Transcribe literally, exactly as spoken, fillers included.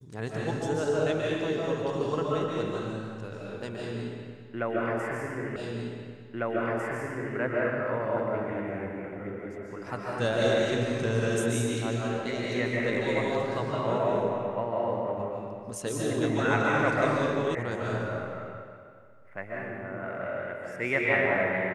يعني انت ممكن تعمل ايه طيب برضه تاخده ورا البيت ولا انت تعمل ايه؟ لو حسيت ان لو حسيت ان البراند جامد اه هتلاقيني هجيبه هجيبه بس كل حاجه. حتى ايفنت سنين مش عارف ايه يعني تلاقي والله هتطلع مرة. اه اه طبعا. بس هيقولوا ممكن يكون على فكره مرعب. مرعب. فاهم آه، نفسيا هي-